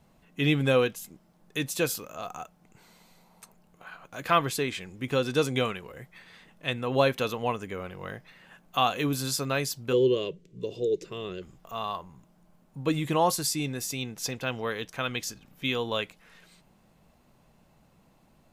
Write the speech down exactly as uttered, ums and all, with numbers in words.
And even though it's it's just a, a conversation because it doesn't go anywhere, and the wife doesn't want it to go anywhere. Uh, it was just a nice build up the whole time. Um, but you can also see in the scene at the same time where it kind of makes it feel like